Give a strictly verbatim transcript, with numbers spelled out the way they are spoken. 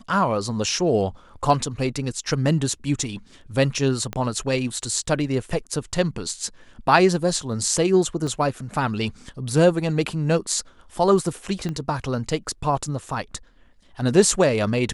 hours on the shore, contemplating its tremendous beauty, ventures upon its waves to study the effects of tempests, buys a vessel and sails with his wife and family, observing and making notes, follows the fleet into battle and takes part in the fight, and in this way are made